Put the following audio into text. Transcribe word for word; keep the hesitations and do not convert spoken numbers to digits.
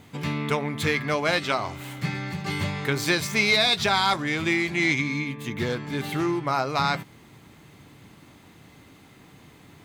Don't take no edge off, 'cause it's the edge I really need to get through my life.